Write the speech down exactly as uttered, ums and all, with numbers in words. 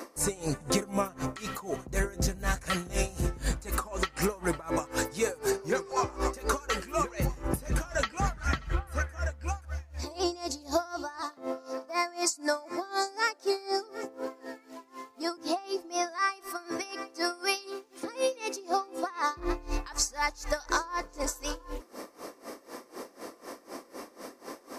Sing girma iko daraja naka ne. Take all the glory, Baba. Yeah, yeah, take all the glory. Take all the glory. Take all the glory. Hey, Jehovah, there is no one like you. You gave me life and victory. Hey, Jehovah, I've searched the earth to see